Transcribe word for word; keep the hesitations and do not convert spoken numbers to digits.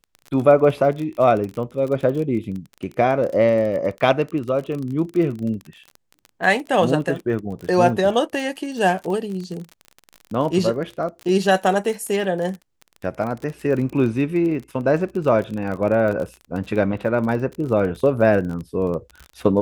Tu vai gostar de. Olha, então tu vai gostar de Origem. Porque, cara, é, é cada episódio é mil perguntas. Ah, então, já até, Muitas perguntas, eu até muitas. anotei aqui já, Origem. Não, E, tu vai j- gostar. e já tá na terceira, né? Já tá na terceira. Inclusive, são dez episódios, né? Agora, antigamente era mais episódios. Eu sou velho, né? Não sou, sou